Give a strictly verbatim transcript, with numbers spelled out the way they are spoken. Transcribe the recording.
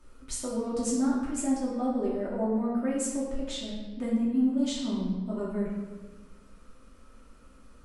The world does not present a lovelier or more graceful picture than the English home of a Verdure.